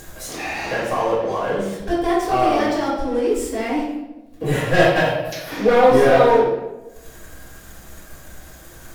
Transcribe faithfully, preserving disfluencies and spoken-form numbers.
That's all it was. But that's what um, the Agile police say. Well, yeah. so